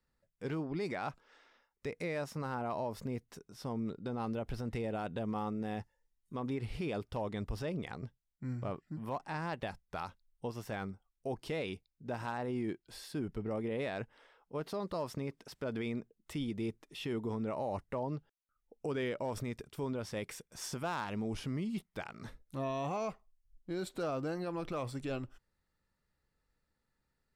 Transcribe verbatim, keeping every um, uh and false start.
roliga. Det är såna här avsnitt som den andra presenterar där man, man blir helt tagen på sängen. Mm. Vad, vad är detta? Och så sen, okej, okay, det här är ju superbra grejer. Och ett sånt avsnitt spelade vi in tidigt tjugo arton. Och det är avsnitt tvåhundrasex, svärmorsmyten. Jaha, just det, den gamla klassikern.